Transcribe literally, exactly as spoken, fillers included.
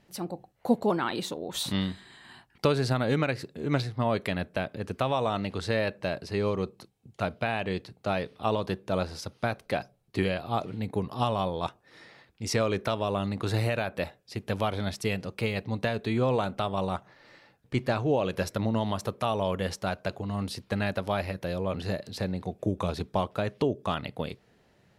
se on kokonaisuus. Mm. Toisin sanoen, ymmärsinkö mä oikein, että, että tavallaan niin kuin se, että sä joudut tai päädyit tai aloitit tällaisessa pätkätyöalalla, niin kuin alalla, niin se oli tavallaan niin kuin se heräte sitten varsinaisesti siihen, että okei, että mun täytyy jollain tavalla pitää huoli tästä mun omasta taloudesta, että kun on sitten näitä vaiheita, jolloin se, se niin kuin kuukausipalkka ei tulekaan niin kuin